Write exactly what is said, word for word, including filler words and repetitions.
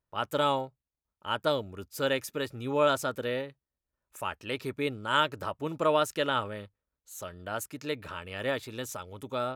पात्रांव, आतां अमृतसर एक्सप्रेस निवळ आसात रे? फाटले खेपे नाक धांपून प्रवास केला हांवें, संडास कितले घाणयारे आशिल्ले सांगूं तुका.